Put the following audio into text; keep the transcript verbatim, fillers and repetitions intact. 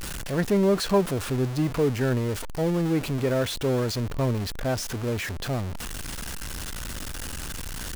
Everything looks hopeful for the depot journey if only we can get our stores and ponies past the glacier tongue.